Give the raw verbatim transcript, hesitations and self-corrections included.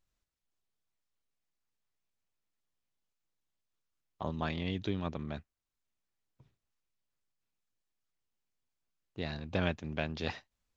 Almanya'yı duymadım ben. Yani demedin bence.